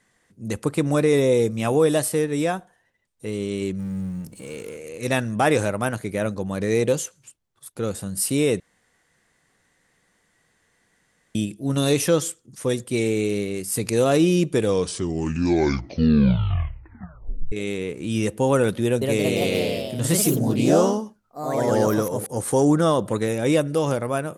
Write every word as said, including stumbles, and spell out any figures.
Después que muere mi abuela sería, eh, mm, eh, eran varios hermanos que quedaron como herederos, creo que son siete. Y uno de ellos fue el que se quedó ahí, pero se volvió alcohol. Eh, y después, bueno, lo tuvieron Pero que, que, no no sé sé si si murió murió o o, lo- o- o fue uno, porque habían dos hermanos,